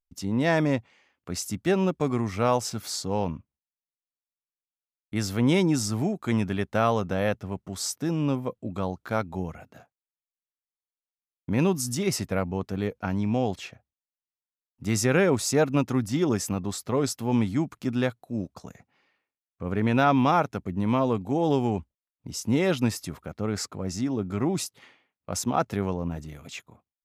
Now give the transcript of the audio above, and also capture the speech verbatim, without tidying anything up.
тенями, постепенно погружался в сон. Извне ни звука не долетало до этого пустынного уголка города. Минут с десять работали они молча. Дезире усердно трудилась над устройством юбки для куклы. По временам Марта поднимала голову и с нежностью, в которой сквозила грусть, посматривала на девочку.